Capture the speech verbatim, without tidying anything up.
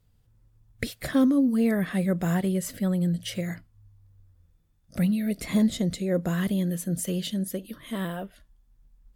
Become aware how your body is feeling in the chair. Bring your attention to your body and the sensations that you have.